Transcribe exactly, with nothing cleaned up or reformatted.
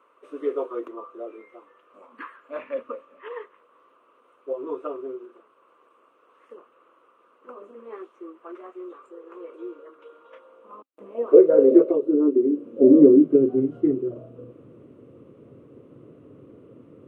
世界都可以听吗？只要连上。网络上就是这样。是吧？那我是那样，请黄家军老师能演绎一样吗？没有。可以啊，你就告诉他连，我们有一个连线的。